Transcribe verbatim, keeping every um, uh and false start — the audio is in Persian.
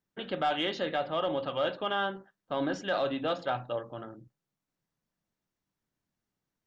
که بقیه شرکت‌ها را متقاعد کنند تا مثل آدیداس رفتار کنند.